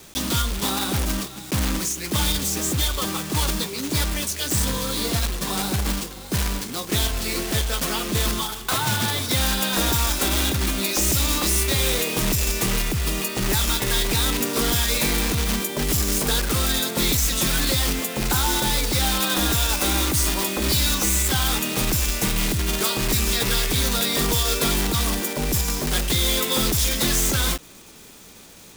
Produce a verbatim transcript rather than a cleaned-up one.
Мы сливаемся с небом аккордами непредсказуемо, но вряд ли это проблема. А я несу свет прямо к ногам твоим, вторую тысячу лет. А я вспомнил сам, как ты мне дарила его давно, такие вот чудеса.